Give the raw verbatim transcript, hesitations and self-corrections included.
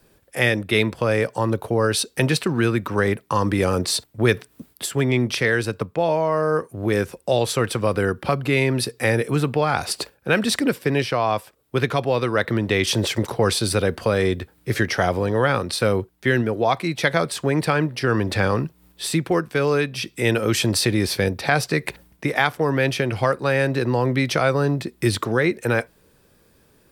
and gameplay on the course, and just a really great ambiance with swinging chairs at the bar, with all sorts of other pub games, and it was a blast. And I'm just going to finish off with a couple other recommendations from courses that I played if you're traveling around. So if you're in Milwaukee, check out Swing Time Germantown. Seaport Village in Ocean City is fantastic. The aforementioned Heartland in Long Beach Island is great, and I